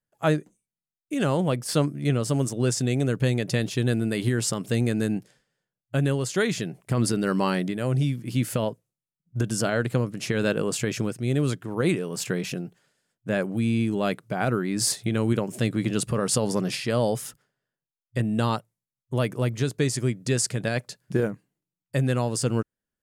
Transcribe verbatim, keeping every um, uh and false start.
I, you know, like some, you know, someone's listening and they're paying attention and then they hear something and then an illustration comes in their mind, you know, and he, he felt the desire to come up and share that illustration with me. And it was a great illustration that we, like batteries, you know, we don't think we can just put ourselves on a shelf and not like, like just basically disconnect. Yeah. And then all of a sudden we're,